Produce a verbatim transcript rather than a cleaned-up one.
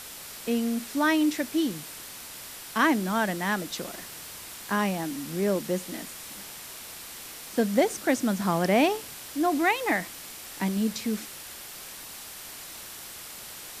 In flying trapeze, I'm not an amateur. I am real business. So this Christmas holiday, no brainer. I need to